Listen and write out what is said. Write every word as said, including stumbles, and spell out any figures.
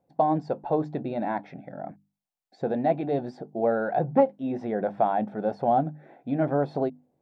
Spawn's supposed to be an action hero, so the negatives were a bit easier to find for this one. Universally,